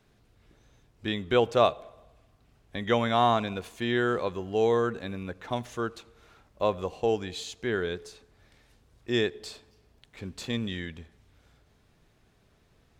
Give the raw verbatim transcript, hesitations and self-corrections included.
being built up and going on in the fear of the Lord and in the comfort of the Holy Spirit, it continued